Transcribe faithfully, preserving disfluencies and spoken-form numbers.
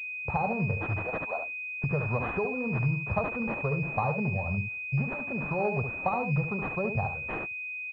pattern that you just like. Because Rust-Oleum's new Custom Spray five in one gives you control with five different spray patterns.